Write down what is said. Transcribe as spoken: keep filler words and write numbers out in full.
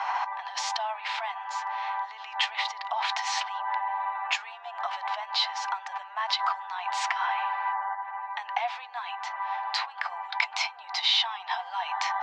and her starry friends, Lily drifted off to sleep, dreaming of adventures under the magical night sky. And every night, Twinkle would continue to shine her light.